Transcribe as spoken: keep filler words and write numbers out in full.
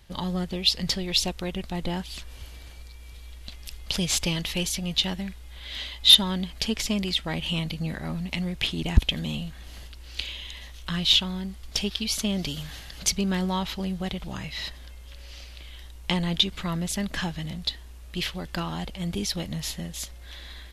all others until you're separated by death. Please stand facing each other. Sean, take Sandy's right hand in your own and repeat after me. I, Sean, take you, Sandy, to be my lawfully wedded wife, and I do promise and covenant before God and these witnesses